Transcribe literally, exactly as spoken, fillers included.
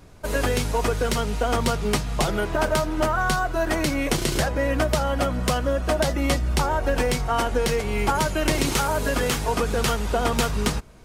ඔබට මන් තාමත් පනතරම් ආදරේ ලැබෙන බානම් පනට වැඩි ආදරේ ආදරේ ආදරේ ආදරේ ඔබට මන් තාමත්